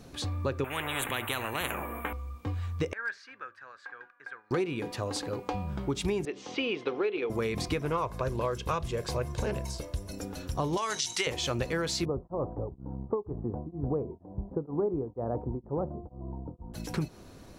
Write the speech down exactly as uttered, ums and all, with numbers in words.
like the one used by Galileo. The Arecibo telescope is a radio telescope, which means it sees the radio waves given off by large objects like planets. A large dish on the Arecibo telescope focuses these waves so the radio data can be collected. Com